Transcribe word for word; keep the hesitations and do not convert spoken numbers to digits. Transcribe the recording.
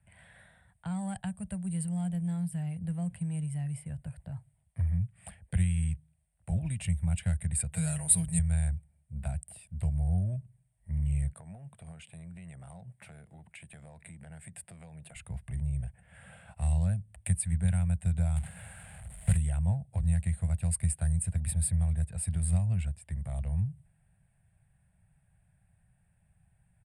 Ale ako to bude zvládať, naozaj do veľkej miery závisí od tohto. Uh-huh. Pri pouličných mačkách, kedy sa teda rozhodneme dať domov niekomu, kto ho ešte nikdy nemal, čo je určite veľký benefit, to veľmi ťažko ovplyvníme. Ale keď si vyberáme teda priamo od nejakej chovateľskej stanice, tak by sme si mali dať asi dosť záležať tým pádom.